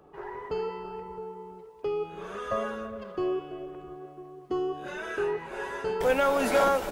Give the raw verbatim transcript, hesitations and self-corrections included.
When I was young,